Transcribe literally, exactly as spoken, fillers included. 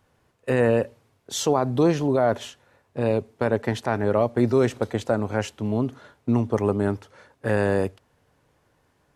só há dois lugares uh, para quem está na Europa e dois para quem está no resto do mundo, num Parlamento uh,